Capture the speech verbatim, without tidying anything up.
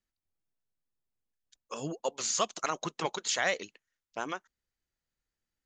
هو بالظبط، انا كنت ما كنتش عاقل، فاهمه؟